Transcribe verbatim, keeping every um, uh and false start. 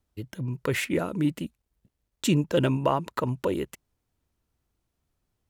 एतं पश्यामीति चिन्तनं मां कम्पयति।